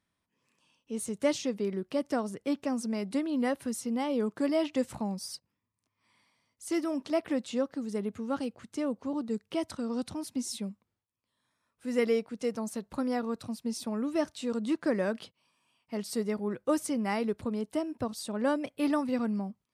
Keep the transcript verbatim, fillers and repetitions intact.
et s'est achevée le quatorze et quinze mai deux mille neuf au Sénat et au Collège de France. C'est donc la clôture que vous allez pouvoir écouter au cours de quatre retransmissions. Vous allez écouter dans cette première retransmission l'ouverture du colloque. Elle se déroule au Sénat et le premier thème porte sur l'homme et l'environnement.